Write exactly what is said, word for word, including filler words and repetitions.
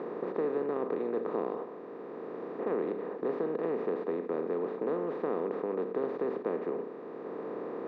Seven up in the car. Harry listened anxiously, but there was no sound from the dusty bedroom.